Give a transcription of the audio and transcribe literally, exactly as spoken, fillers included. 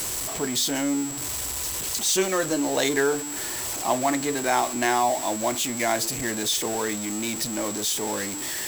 pretty soon. Sooner than later. I want to get it out now. I want you guys to hear this story. You need to know this story.